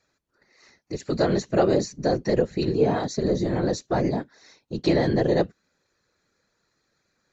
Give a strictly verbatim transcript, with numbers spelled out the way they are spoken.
Disputant les proves d'halterofília, se lesiona l'espatlla i queda en darrera